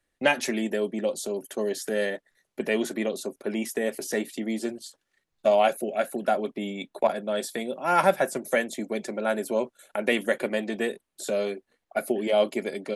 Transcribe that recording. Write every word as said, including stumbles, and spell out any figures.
naturally there will be lots of tourists there, but there will also be lots of police there for safety reasons. So I thought I thought that would be quite a nice thing. I have had some friends who went to Milan as well, and they've recommended it. So I thought, yeah, I'll give it a go